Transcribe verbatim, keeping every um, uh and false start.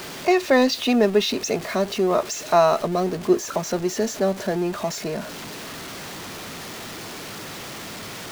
Airfares, gym memberships and car tune-ups are among the goods or services now turning costlier.